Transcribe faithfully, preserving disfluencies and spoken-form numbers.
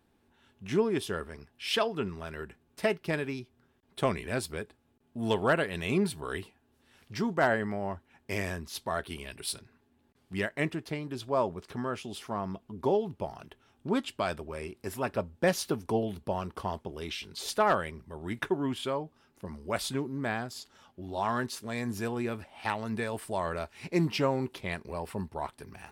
Julius Erving, Sheldon Leonard, Ted Kennedy, Tony Nesbitt, Loretta in Amesbury, Drew Barrymore, and Sparky Anderson. We are entertained as well with commercials from Gold Bond, which, by the way, is like a best of Gold Bond compilation, starring Marie Caruso from West Newton, Mass, Lawrence Lanzilli of Hallandale, Florida, and Joan Cantwell from Brockton, Mass.